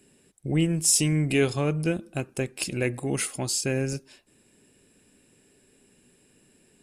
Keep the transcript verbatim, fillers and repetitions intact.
Wintzingerode attaque la gauche française.